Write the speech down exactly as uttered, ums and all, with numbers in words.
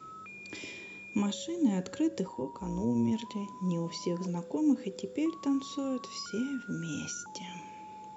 машины открытых окон умерли не у всех знакомых и теперь танцуют все вместе